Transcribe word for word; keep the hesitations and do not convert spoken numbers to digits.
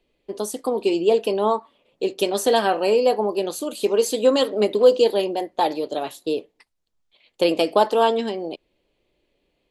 Entonces como que hoy día el que no, el que no se las arregla como que no surge. Por eso yo me, me tuve que reinventar. Yo trabajé treinta y cuatro años en